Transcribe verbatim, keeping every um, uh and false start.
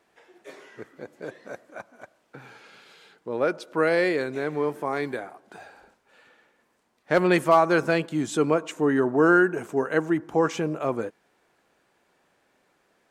Well, let's pray and then we'll find out. Heavenly Father, thank you so much for your word, for every portion of it.